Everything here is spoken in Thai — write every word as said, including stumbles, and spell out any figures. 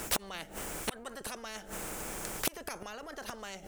ทำไมมันมันจะทำไมที่จะกลับมาแล้วมันจะทำไม